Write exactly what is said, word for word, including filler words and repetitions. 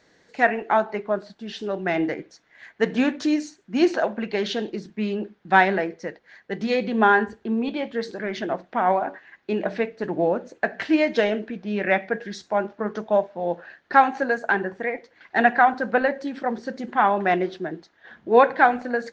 carrying out their constitutional mandate. The duties, this obligation is being violated. The D A demands immediate restoration of power in affected wards, a clear J M P D rapid response protocol for councillors under threat, and accountability from city power management. Ward councillors